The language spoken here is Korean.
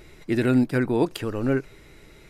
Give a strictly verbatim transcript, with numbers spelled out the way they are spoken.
이들은 결국 결혼을